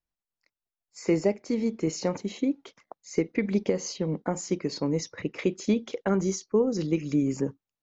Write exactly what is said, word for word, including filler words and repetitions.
Ses activités scientifiques, ses publications ainsi que son esprit critique indisposent l'Église.